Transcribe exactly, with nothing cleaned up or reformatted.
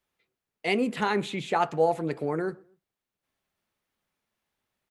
anytime she shot the ball from the corner,